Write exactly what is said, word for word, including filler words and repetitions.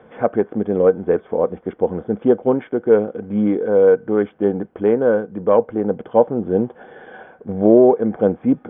Ich habe jetzt mit den Leuten selbst vor Ort nicht gesprochen. Es sind vier Grundstücke, die äh, durch die Pläne, die Baupläne betroffen sind, wo im Prinzip